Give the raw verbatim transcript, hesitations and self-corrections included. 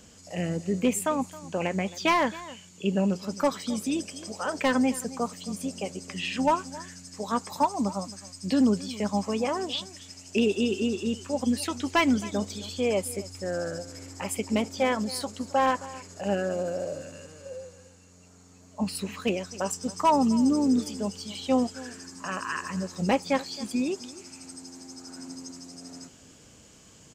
euh, de descente dans la matière et dans notre corps physique, pour incarner ce corps physique avec joie, pour apprendre de nos différents voyages et, et, et pour ne surtout pas nous identifier à cette, euh, à cette matière, ne surtout pas euh, en souffrir. Parce que quand nous nous identifions à, à notre matière physique,